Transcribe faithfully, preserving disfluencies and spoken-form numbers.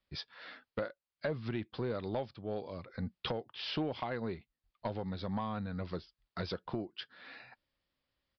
But every player loved Walter and talked so highly of him as a man and of his, as a coach.